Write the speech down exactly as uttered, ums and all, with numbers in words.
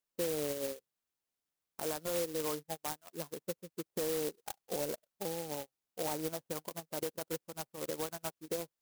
que, hablando del egoísmo humano, las veces que escuché o, o, o alguien hacía un comentario a otra persona sobre, bueno, no tires